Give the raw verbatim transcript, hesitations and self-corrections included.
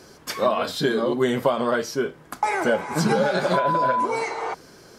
Oh shit, we ain't find the right shit.